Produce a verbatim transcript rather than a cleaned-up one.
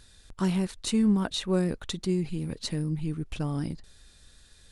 "I have too much work to do here at home," he replied.